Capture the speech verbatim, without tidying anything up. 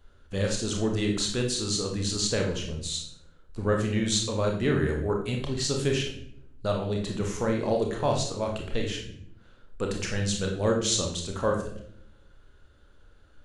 Vast as were the expenses of these establishments, the revenues of Iberia were amply sufficient not only to defray all the cost of occupation, but to transmit large sums to Carthage.